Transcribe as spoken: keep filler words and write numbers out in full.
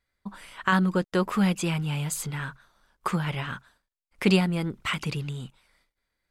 아무것도 구하지 아니하였으나 구하라 그리하면 받으리니